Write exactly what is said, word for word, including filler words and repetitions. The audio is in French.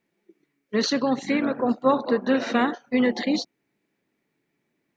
Le second film comporte deux fins, une triste